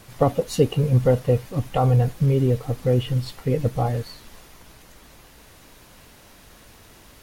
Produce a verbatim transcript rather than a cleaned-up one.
The profit-seeking imperative of dominant media corporations create a bias.